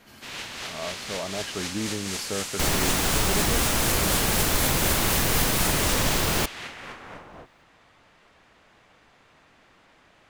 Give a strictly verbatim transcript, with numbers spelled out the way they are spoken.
Uh, so I'm actually leaving the surface a little bit.